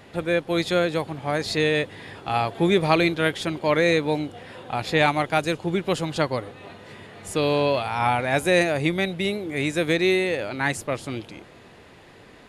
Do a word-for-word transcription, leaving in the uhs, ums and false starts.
সাথে পরিচয় যখন হয় সে খুবই ভালো ইন্টারাকশন করে এবং সে আমার কাজের খুবই প্রশংসা করে। So R as a human being he is a very nice personality.